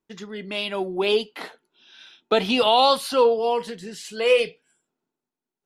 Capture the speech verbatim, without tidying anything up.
to remain awake, but he also wanted to sleep.